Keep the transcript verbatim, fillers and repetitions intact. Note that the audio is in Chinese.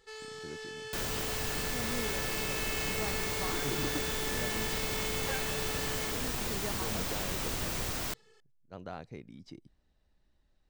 这个节目。让大家可以理解。